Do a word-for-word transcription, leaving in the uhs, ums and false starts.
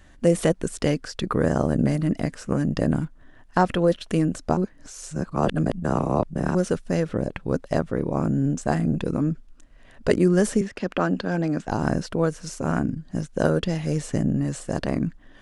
They set the steaks to grill and made an excellent dinner, after which the inspiration was a favorite with everyone sang to them. But Ulysses kept on turning his eyes towards the sun, as though to hasten his setting.